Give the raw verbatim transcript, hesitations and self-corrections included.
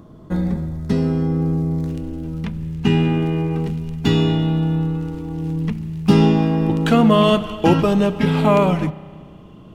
Well, come on, open up your heart.